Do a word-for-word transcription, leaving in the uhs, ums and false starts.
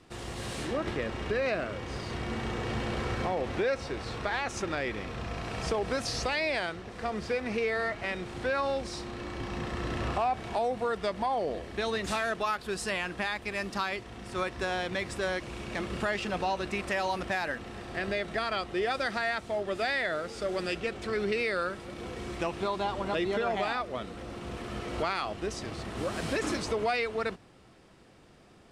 Look at this. Oh, this is fascinating. So this sand comes in here and fills up over the mold. Fill the entire blocks with sand, pack it in tight so it uh, makes the impression of all the detail on the pattern. And they've got a, the other half over there, so when they get through here, they'll fill that one up. They the fill other half. that one. Wow, this is this is the way it would have